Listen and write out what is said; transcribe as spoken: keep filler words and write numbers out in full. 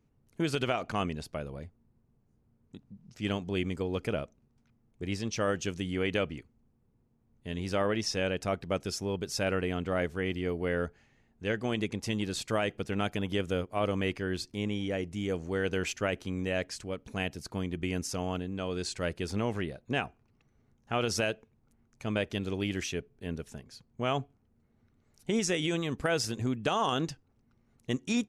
who's a devout communist, by the way. If you don't believe me, go look it up. But he's in charge of the U A W. And he's already said, I talked about this a little bit Saturday on Drive Radio, where they're going to continue to strike, but they're not going to give the automakers any idea of where they're striking next, what plant it's going to be, and so on. And no, this strike isn't over yet. Now, how does that come back into the leadership end of things? Well, he's a union president who donned an E